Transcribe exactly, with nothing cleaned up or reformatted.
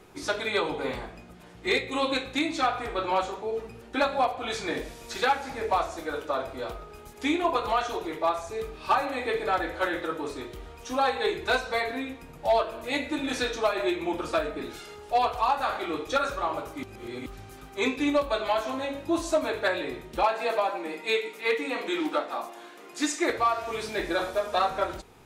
सक्रिय हो गए हैं। एक गिरोह के तीन शातिर बदमाशों को पिलखवा पुलिस ने छिजारची के पास से गिरफ्तार किया। तीनों बदमाशों के पास से हाईवे के किनारे खड़े ट्रकों से चुराई गई दस बैटरी और एक दिल्ली से चुराई गई मोटरसाइकिल और आधा किलो चरस बरामद की। इन तीनों बदमाशों ने कुछ समय पहले गाजियाबाद में एक एटीएम भी लूटा था, जिसके बाद पुलिस ने गिरफ्तार कर